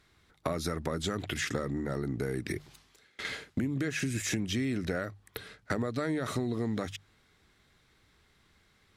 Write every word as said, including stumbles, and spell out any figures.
Azərbaycan türklərinin əlində idi. min beş yüz üçüncü ildə Həmədan yaxınlığındakı